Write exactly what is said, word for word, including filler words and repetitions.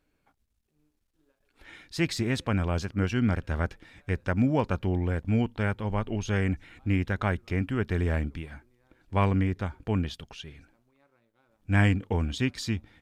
Siksi espanjalaiset myös ymmärtävät, että muualta tulleet muuttajat ovat usein niitä kaikkein työteliäimpiä, valmiita ponnistuksiin. Näin on siksi,